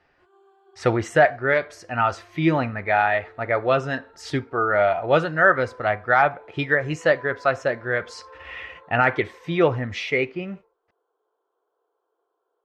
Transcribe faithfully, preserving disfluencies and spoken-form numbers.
So we set grips, and I was feeling the guy. Like I wasn't super, uh, I wasn't nervous, but I grabbed, he he set grips, I set grips, and I could feel him shaking.